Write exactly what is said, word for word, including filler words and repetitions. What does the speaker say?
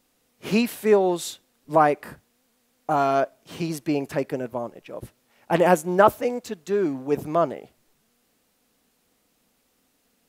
he feels like uh, he's being taken advantage of. And it has nothing to do with money.